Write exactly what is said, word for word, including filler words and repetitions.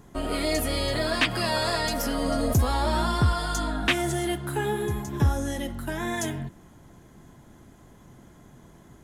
Is it a crime to fall? Is it a crime? How's it a crime?